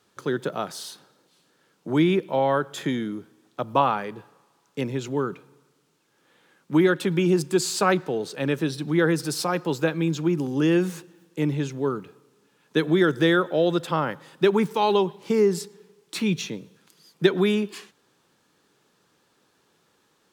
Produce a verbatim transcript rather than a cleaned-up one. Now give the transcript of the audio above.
clear to us. We are to abide in his word. We are to be his disciples, and if his, we are his disciples, that means we live in his word, that we are there all the time, that we follow his teaching, that we